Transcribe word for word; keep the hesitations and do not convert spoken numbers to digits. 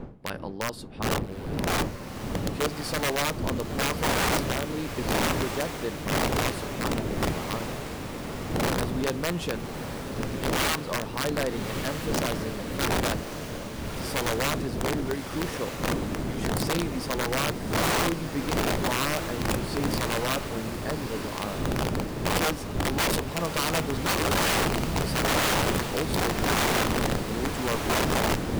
by Allah subhanahu wa ta'ala. Because the salawat on the Prophet and his family is not rejected by Allah subhanahu wa ta'ala. As we had mentioned, the Imams are highlighting and emphasizing the fact that the salawat is very very crucial. You should say the salawat before you begin the dua, and you should say salawat when you end the dua. Because Allah subhanahu wa ta'ala does not reject the salawat also in which you are praying.